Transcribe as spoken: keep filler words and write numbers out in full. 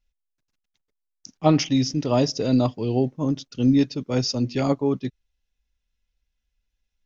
Anschließend reiste er nach Europa und trainierte bei Santiago de Compostela.